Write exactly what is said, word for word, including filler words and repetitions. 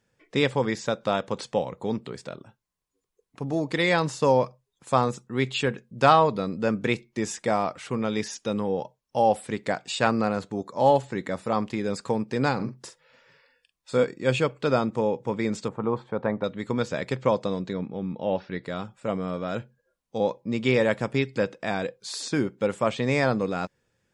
Det får vi sätta på ett sparkonto istället. På bokrean så fanns Richard Dowden, den brittiska journalisten och Afrika-kännarens bok Afrika, framtidens kontinent. Så jag köpte den på, på vinst och förlust, för jag tänkte att vi kommer säkert prata någonting om, om Afrika framöver. Och Nigeria-kapitlet är superfascinerande att läsa.